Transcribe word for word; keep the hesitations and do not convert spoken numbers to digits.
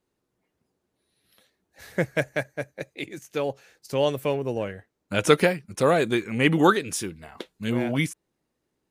He's still still on the phone with a lawyer. That's okay. That's all right. Maybe we're getting sued now. Maybe yeah. we